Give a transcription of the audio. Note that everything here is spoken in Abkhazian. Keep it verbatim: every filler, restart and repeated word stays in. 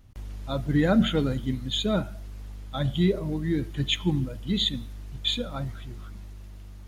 Абри амшалагьы Мыса, агьи ауаҩы ҭаҷкәымла дисын, иԥсы ааихихит.